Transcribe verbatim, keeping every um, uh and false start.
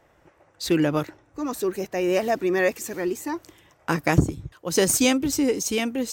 su labor. ¿Cómo surge esta idea? ¿Es la primera vez que se realiza? Acá sí. O sea, siempre, siempre